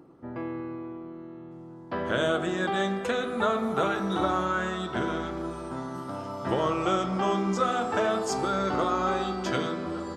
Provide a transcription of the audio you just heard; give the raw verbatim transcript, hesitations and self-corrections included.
Herr, wir denken an dein Leiden, wollen unser Herz bereiten